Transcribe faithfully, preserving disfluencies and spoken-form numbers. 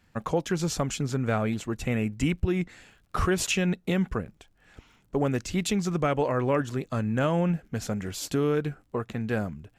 Our culture's assumptions and values retain a deeply Christian imprint. But when the teachings of the Bible are largely unknown, misunderstood, or condemned,